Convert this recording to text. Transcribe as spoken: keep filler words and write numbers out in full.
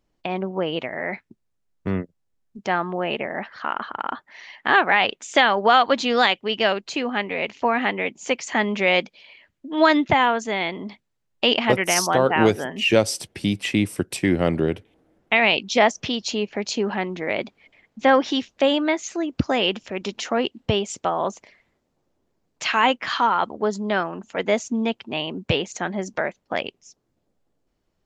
and waiter. Hmm. Dumb waiter. Ha ha. All right. So what would you like? We go two hundred, four hundred, six hundred, one thousand, eight hundred, Let's and start with one thousand. just Peachy for two hundred. All right. Just Peachy for two hundred. Though he famously played for Detroit Baseball's, Ty Cobb was known for this nickname based on his birthplace.